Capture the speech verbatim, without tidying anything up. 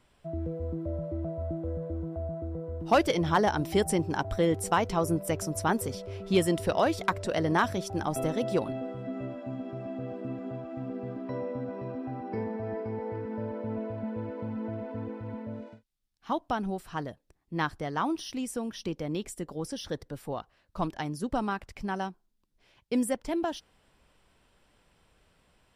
Heute in Halle am vierzehnten April zweitausendsechsundzwanzig. Hier sind für euch aktuelle Nachrichten aus der Region. Hauptbahnhof Halle. Nach der Lounge-Schließung steht der nächste große Schritt bevor. Kommt ein Supermarktknaller? Im September